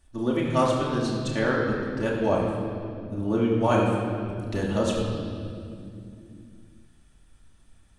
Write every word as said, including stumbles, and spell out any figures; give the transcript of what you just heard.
The living husband is in terror with the dead wife, and the living wife with the dead husband.